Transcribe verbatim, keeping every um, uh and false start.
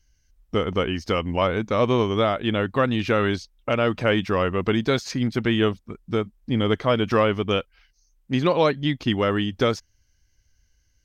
that that he's done. Like other than that, you know, Guan Yu Zhou is an okay driver, but he does seem to be of the, the you know the kind of driver that he's not like Yuki, where he does